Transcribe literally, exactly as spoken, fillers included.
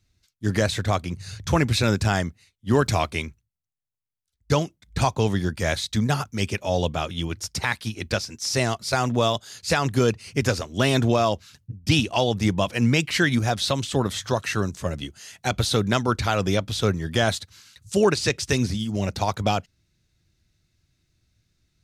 your guests are talking. twenty percent of the time, you're talking. Don't talk over your guests. Do not make it all about you. It's tacky. It doesn't sound sound well, sound good. It doesn't land well. D, all of the above. And make sure you have some sort of structure in front of you. Episode number, title of the episode, and your guest. Four to six things that you want to talk about.